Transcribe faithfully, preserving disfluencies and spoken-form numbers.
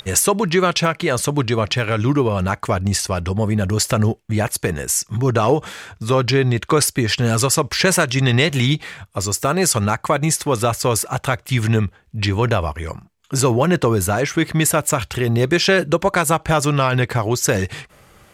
Je sobudźěwačarki a sobudźěwačera ludoweho nakładnictwa Domowina dostanu viac peněz. Bodał, zodźe nitko spiešne a zo so přesadźiny nedli a zostane so nakładnictwo zaso z atraktivnym dźěwodawariom. Zo one to w zajszłych miesacach tre nebieše dopokaza personalny karusel,